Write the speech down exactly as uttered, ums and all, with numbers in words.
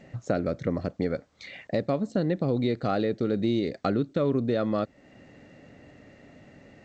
සල්වතුර මහත්මියව. ඒ පවසන්නේ පහුගිය කාලය තුලදී අලුත් අවුරුද්ද යම්